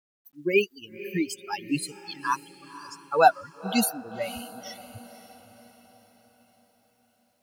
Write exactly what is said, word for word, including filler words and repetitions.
greatly increased by use of the afterburner, however, reducing the range.